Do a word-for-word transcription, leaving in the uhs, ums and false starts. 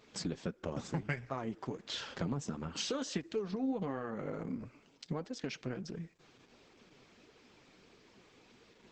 Tu l'as fait passer. Oui. Ah, écoute. Comment ça marche? Ça, c'est toujours un... Euh, comment est-ce que je pourrais dire?